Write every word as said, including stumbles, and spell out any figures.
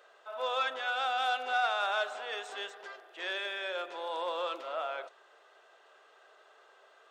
Πονιά να ζήσεις και